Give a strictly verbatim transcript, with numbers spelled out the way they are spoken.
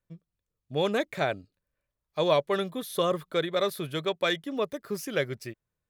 ମୋ ନାଁ ଖାନ୍, ଆଉ ଆପଣଙ୍କୁ ସର୍ଭ କରିବାର ସୁଯୋଗ ପାଇକି ମତେ ଖୁସି ଲାଗୁଚି ।